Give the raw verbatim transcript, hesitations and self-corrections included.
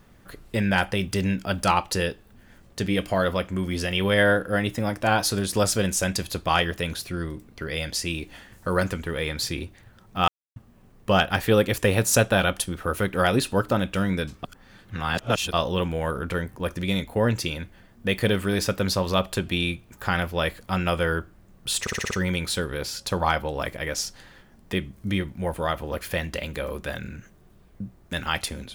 in that they didn't adopt it to be a part of like Movies Anywhere or anything like that. So there's less of an incentive to buy your things through through A M C or rent them through A M C. Uh, but I feel like if they had set that up to be perfect, or at least worked on it during the a little more or during like the beginning of quarantine, they could have really set themselves up to be kind of like another st- streaming service to rival, like I guess they'd be more of a rival like Fandango than than iTunes